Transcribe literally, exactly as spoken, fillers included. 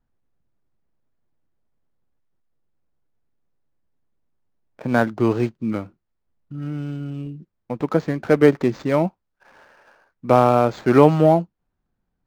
Un algorithme. Hmm, En tout cas, c'est une très belle question. Bah, selon moi,